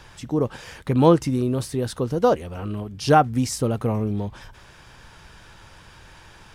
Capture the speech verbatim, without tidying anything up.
Sicuro che molti dei nostri ascoltatori avranno già visto l'acronimo